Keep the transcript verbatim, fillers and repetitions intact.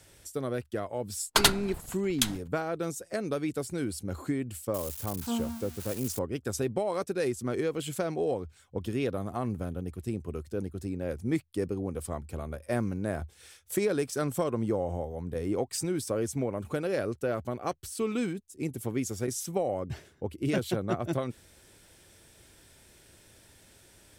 Denna vecka av Sting Free, världens enda vita snus med skydd för tandköttet. Detta inslag riktar sig bara till dig som är över tjugofem år och redan använder nikotinprodukter. Nikotin är ett mycket beroendeframkallande ämne. Felix, en fördom jag har om dig och snusar i Småland generellt är att man absolut inte får visa sig svag och erkänna att han...